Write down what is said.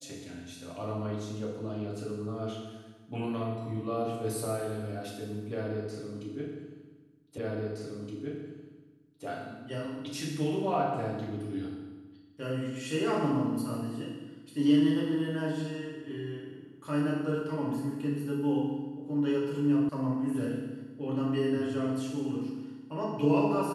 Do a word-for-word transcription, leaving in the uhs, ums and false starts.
çeken işte arama için yapılan yatırımlar, bulunan kuyular vesaire veya işte nükleer yatırım gibi, nükleer yatırım gibi yani, yani içi dolu vaatler gibi duruyor. Yani şeyi anlamadım sadece. İşte yenilenebilir enerji e, kaynakları tamam bizim ülkemizde bol. O konuda yatırım yap tamam güzel. Oradan bir enerji artışı olur. Ama doğal gaz